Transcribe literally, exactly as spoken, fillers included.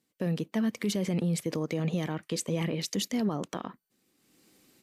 pönkittävät kyseisen instituution hierarkkista järjestystä ja valtaa.